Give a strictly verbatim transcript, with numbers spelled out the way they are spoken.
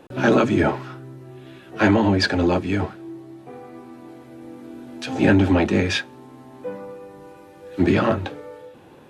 I love you. I'm always gonna love you. Till the end of my days. And beyond.